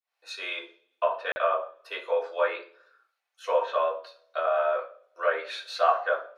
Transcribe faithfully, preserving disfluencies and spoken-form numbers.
say up to uh, take off White, Trossard, uh, Rice, Saka,